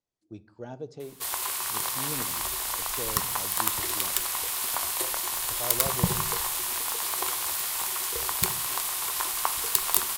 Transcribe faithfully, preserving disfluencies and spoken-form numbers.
We gravitate to the community that shares our deepest love. If our love is